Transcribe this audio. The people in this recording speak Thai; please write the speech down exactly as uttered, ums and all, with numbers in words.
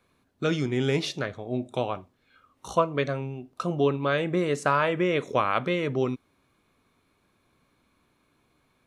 เราอยู่ในเลนจ์ไหนขององค์กรค่อนไปทางข้างบนไหมเบ้ซ้ายเบ้ขวาเบ้บน